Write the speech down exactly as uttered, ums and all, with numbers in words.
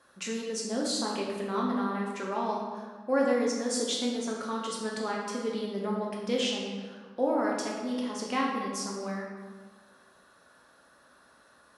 Dream is no psychic phenomenon after all, or there is no such thing as unconscious mental activity in the normal condition, or our technique has a gap in it somewhere.